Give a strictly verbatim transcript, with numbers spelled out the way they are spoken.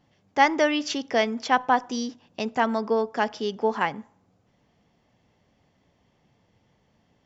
Tandoori Chicken Chapati and Tamago Kake Gohan